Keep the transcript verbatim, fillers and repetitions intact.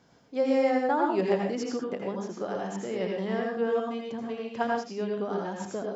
Yeah, yeah, yeah. Now you have this group that wants to go Alaska. You have another girl. How many, how many times do you want to go Alaska?